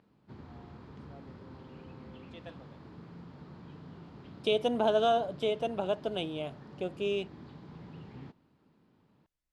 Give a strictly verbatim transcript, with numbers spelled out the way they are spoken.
चेतन भगत चेतन भगत चेतन भगत तो नहीं है क्योंकि